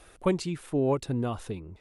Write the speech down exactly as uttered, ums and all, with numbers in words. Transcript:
twenty-four to nothing.